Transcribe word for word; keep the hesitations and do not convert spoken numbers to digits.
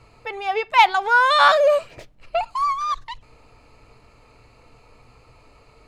เป็นเมียพี่เป็ดแล้วมึง